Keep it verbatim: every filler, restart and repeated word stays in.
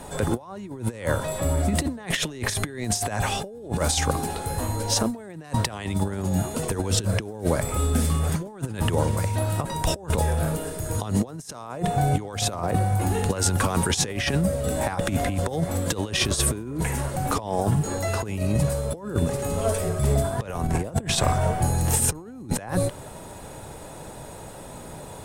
But while you were there, you didn't actually experience that whole restaurant. Somewhere in that dining room, there was a doorway. More than a doorway, a portal. On one side, your side, pleasant conversation, happy people, delicious food, calm, clean, orderly. But on the other side, through that